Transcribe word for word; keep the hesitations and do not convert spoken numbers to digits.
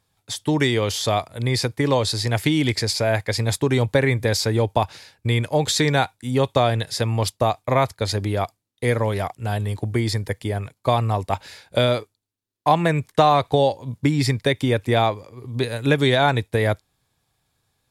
studioissa, niissä tiloissa, siinä fiiliksessä, ehkä siinä studion perinteessä jopa, niin onko siinä jotain semmoista ratkaisevia eroja näin niin kuin biisintekijän kannalta? Ö, ammentaako biisintekijät ja levyjen äänittäjät